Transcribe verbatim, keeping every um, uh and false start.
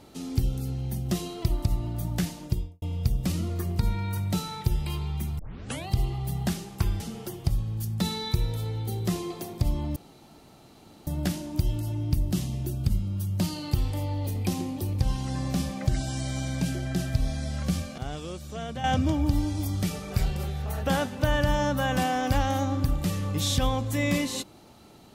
D'amour, papa la balala, et chanter.